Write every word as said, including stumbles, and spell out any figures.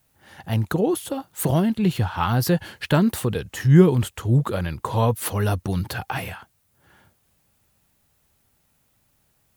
Ein großer, freundlicher Hase stand vor der Tür und trug einen Korb voller bunter Eier.